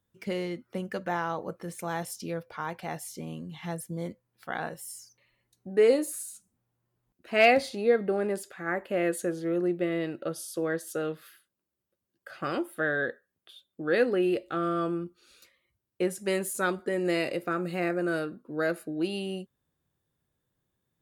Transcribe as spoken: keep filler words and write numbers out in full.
could think about what this last year of podcasting has meant for us. This past year of doing this podcast has really been a source of comfort, really. Um, it's been something that if I'm having a rough week,